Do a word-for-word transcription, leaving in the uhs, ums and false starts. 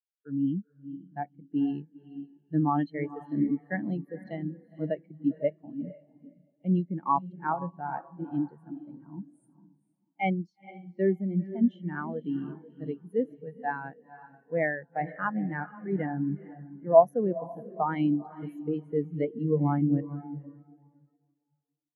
for me. That could be the monetary system we currently exist in, or that could be Bitcoin. And you can opt out of that and into something else. And there's an intentionality that exists with that, where by having that freedom, you're also able to find the spaces that you align with